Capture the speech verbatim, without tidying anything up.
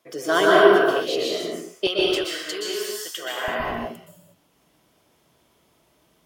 Design modifications aiming to reduce the drag.